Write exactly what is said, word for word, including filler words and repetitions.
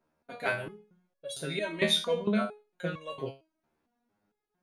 A Cànem estaria més còmode que en la por.